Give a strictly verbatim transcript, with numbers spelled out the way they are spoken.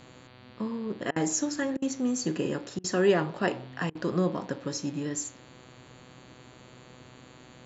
oh uh so sign this means you get your key sorry I'm quite I don't know about the procedures